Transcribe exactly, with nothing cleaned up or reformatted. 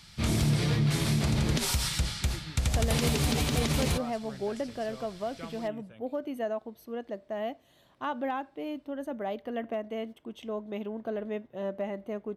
Colour में देखिए ऊपर जो है वो गोल्डन कलर का वर्क जो है वो बहुत ही ज़्यादा खूबसूरत लगता है। आप बारात पे थोड़ा सा ब्राइट कलर पहनते हैं, कुछ लोग मेहरून कलर में पहनते हैं, कुछ